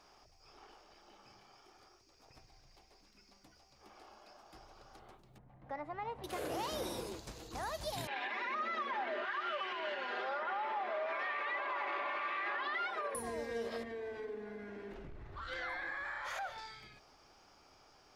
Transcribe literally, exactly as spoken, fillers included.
Corazón maléfica. ¡Ey! ¡Oye!